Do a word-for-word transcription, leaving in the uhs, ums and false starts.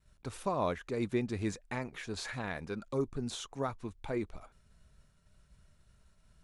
Defarge gave into his anxious hand an open scrap of paper.